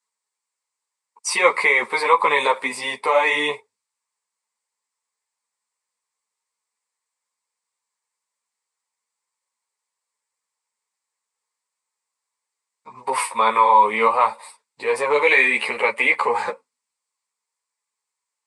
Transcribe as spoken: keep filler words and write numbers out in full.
Sí, o que pues uno con el lapicito ahí. Uf, mano, vieja. Yo a ese juego le dediqué un ratico.